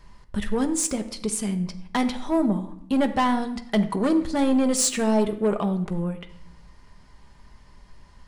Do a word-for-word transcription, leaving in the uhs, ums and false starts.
But one step to descend, and Homo in a bound, and Gwynplaine in a stride were on board.